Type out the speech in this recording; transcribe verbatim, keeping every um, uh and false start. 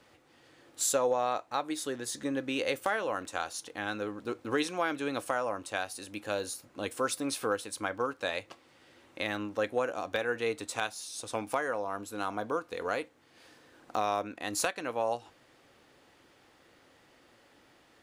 So uh, obviously this is going to be a fire alarm test, and the, the, the reason why I'm doing a fire alarm test is because, like, first things first, it's my birthday, and like what a better day to test some fire alarms than on my birthday, right? Um, and second of all,